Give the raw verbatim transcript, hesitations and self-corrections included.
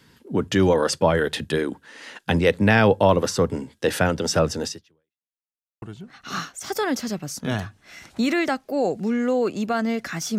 would do or aspire to do. And yet now, all of a sudden, they found themselves in a situation. 아, 사전을 찾아봤습니다. 네. 이를 닫고 물로 입안을 가시